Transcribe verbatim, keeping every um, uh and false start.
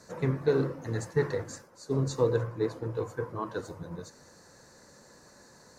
Chemical anesthetics soon saw the replacement of hypnotism in this case.